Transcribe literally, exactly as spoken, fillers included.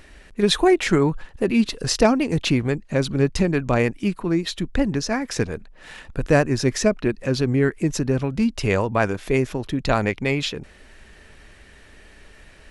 It is quite true that each astounding achievement has been attended by an equally stupendous accident, but that is accepted as a mere incidental detail by the faithful Teutonic nation.